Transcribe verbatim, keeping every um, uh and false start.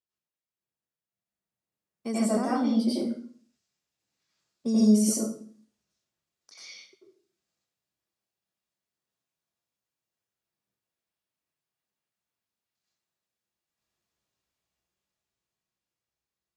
Exatamente. Isso.